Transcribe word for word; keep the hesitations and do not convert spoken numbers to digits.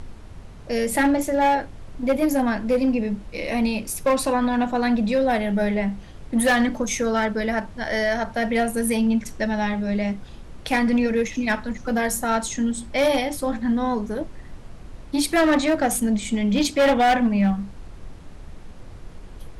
Ee, sen mesela dediğim zaman dediğim gibi e, hani spor salonlarına falan gidiyorlar ya böyle düzenli koşuyorlar böyle hatta e, hatta biraz da zengin tiplemeler böyle kendini yoruyor şunu yaptım şu kadar saat şunu e sonra ne oldu? Hiçbir amacı yok aslında düşününce hiçbir yere varmıyor.